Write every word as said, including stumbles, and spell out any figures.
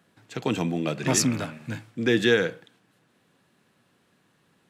채권 전문가들이. 맞습니다. 네. 근데 이제